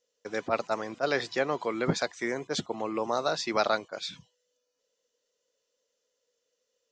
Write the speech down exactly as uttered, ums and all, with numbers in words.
El paisaje departamental es llano con leves accidentes como lomadas y barrancas.